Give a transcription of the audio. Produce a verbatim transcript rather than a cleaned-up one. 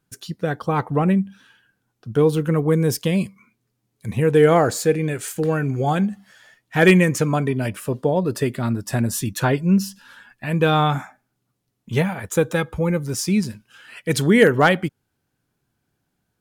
keep that clock running, the Bills are going to win this game. And here they are sitting at four and one, heading into Monday Night Football to take on the Tennessee Titans. And uh, yeah, it's at that point of the season. It's weird, right? Because